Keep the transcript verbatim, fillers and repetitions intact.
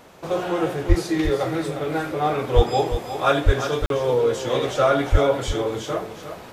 Αυτό που μπορεί να θετήσει ο καθένας να περνάει τον άλλον τρόπο, άλλοι περισσότερο αισιόδοξα, άλλοι πιο απεσιόδοξα.